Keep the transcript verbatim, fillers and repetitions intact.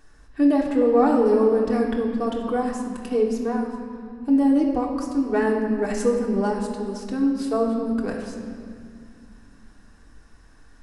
And after a while they all went out to a plot of grass at the cave's mouth, and there they boxed and ran and wrestled and laughed till the stones fell from the cliffs.